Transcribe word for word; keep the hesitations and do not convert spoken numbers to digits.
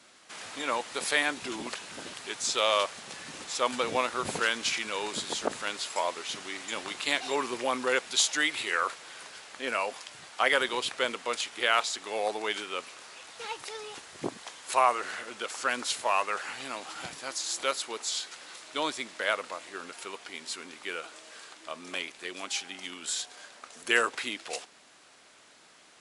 you know, the fan dude. It's uh, somebody, one of her friends she knows. It's her friend's father. So we, you know, we can't go to the one right up the street here. You know, I got to go spend a bunch of gas to go all the way to the father, the friend's father. You know, that's that's what's the only thing bad about here in the Philippines when you get a, a mate. They want you to use their people.